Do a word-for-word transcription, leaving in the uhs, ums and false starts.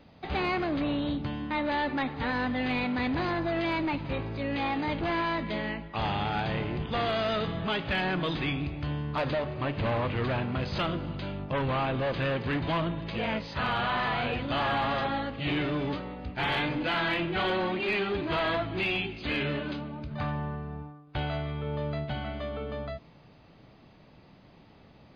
Family, I love my father and my mother and my sister and my brother. I love my family. I love my daughter and my son. Oh, I love everyone. Yes, I love you, and I know you love me too.